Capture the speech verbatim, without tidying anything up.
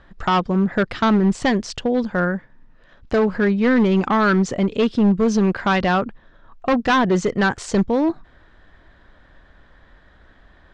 problem her common sense told her, though her yearning arms and aching bosom cried out, "Oh God, is it not simple?"